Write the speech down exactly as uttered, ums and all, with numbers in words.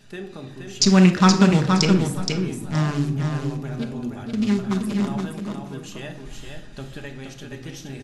Działanie konkurencji do którego jeszcze wytycznych